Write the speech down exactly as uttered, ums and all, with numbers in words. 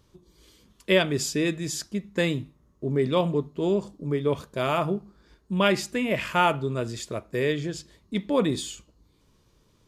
é a Mercedes, que tem o melhor motor, o melhor carro, mas tem errado nas estratégias e, por isso,